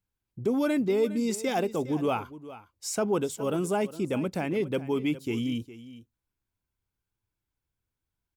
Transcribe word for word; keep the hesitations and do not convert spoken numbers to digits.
Duk wurin da ya bi sai a riƙa guduwa, saboda tsoron zaki da mutane da dabbobi ke yi.